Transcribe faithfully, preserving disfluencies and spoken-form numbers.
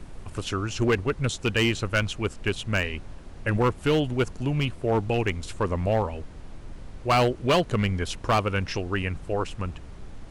Officers who had witnessed the day's events with dismay, and were filled with gloomy forebodings for the morrow. While welcoming this providential reinforcement,